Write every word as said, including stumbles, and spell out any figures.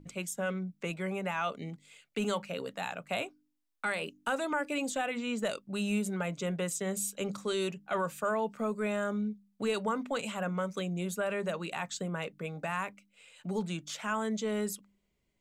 It takes some figuring it out and being okay with that, okay? All right, other marketing strategies that we use in my gym business include a referral program. We at one point had a monthly newsletter that we actually might bring back. We'll do challenges.